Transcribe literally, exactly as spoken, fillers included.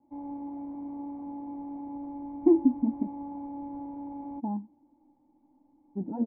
آه. بتقول